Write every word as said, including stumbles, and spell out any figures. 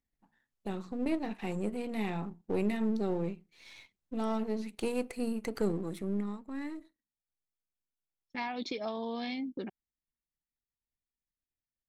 Giờ không biết là phải như thế nào, cuối năm rồi, lo cho cái thi thi cử của chúng nó quá. Sao đâu chị ơi, tụi